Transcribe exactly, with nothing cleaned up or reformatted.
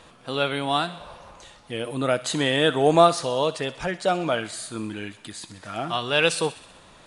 Hello everyone. 예, 오늘 아침에 로마서 제팔 장 말씀을 읽겠습니다. Uh, let us